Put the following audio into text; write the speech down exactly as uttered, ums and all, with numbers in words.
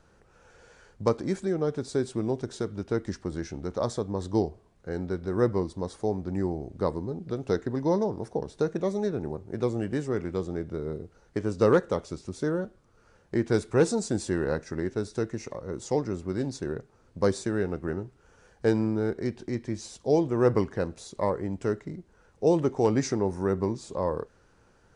But if the United States will not accept the Turkish position that Assad must go and that the rebels must form the new government, then Turkey will go alone, of course. Turkey doesn't need anyone. It doesn't need Israel. It doesn't need... Uh, it has direct access to Syria. It has presence in Syria, actually. It has Turkish uh, soldiers within Syria by Syrian agreement. And uh, it, it is... all the rebel camps are in Turkey. All the coalition of rebels are...